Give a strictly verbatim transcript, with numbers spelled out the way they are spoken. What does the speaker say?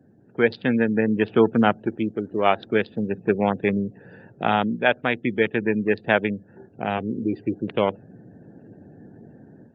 questions and then just open up to people to ask questions if they want any. Um, that might be better than just having um, these people talk.